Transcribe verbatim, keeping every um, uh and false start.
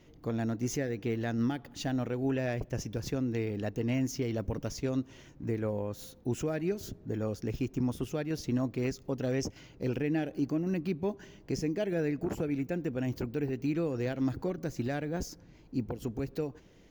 Con la noticia de que la ANMAC ya no regula esta situación de la tenencia y la aportación de los usuarios, de los legítimos usuarios, sino que es otra vez el RENAR y con un equipo que se encarga del curso habilitante para instructores de tiro de armas cortas y largas y por supuesto